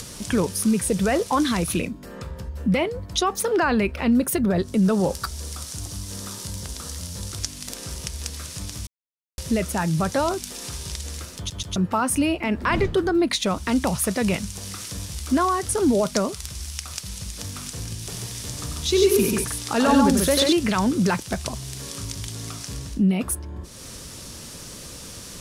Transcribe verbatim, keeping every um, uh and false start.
cloves. Mix it well on high flame. Then chop some garlic and mix it well in the wok. Let's add butter, some parsley and add it to the mixture and toss it again. Now add some water, chili flakes along, along with freshly ground black pepper. Next,